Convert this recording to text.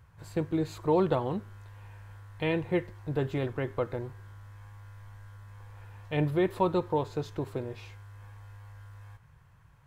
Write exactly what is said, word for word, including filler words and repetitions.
simply scroll down and hit the jailbreak button and wait for the process to finish.